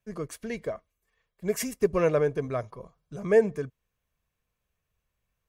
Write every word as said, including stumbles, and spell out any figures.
explica que no existe poner la mente en blanco. La mente,